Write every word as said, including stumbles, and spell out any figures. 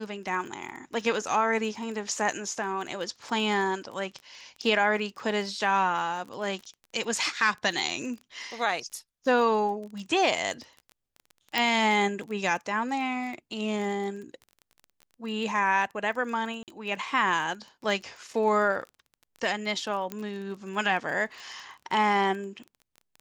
moving down there. Like, it was already kind of set in stone. It was planned. Like, he had already quit his job. Like, it was happening. Right. So we did. And we got down there, and we had whatever money we had had, like, for the initial move and whatever. And